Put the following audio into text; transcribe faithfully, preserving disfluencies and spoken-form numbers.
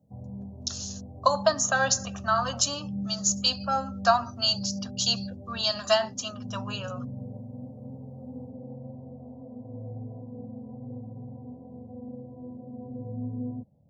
Open source technology means people don't need to keep reinventing the wheel.